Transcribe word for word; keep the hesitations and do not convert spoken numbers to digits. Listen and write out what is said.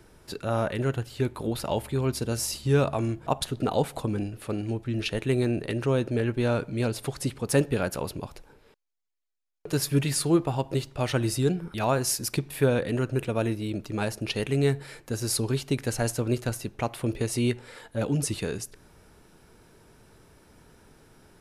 Äh, Android hat hier groß aufgeholt, sodass hier am absoluten Aufkommen von mobilen Schädlingen Android-Malware mehr als fünfzig Prozent bereits ausmacht. Das würde ich so überhaupt nicht pauschalisieren. Ja, es, es gibt für Android mittlerweile die, die meisten Schädlinge, das ist so richtig, das heißt aber nicht, dass die Plattform per se äh, unsicher ist.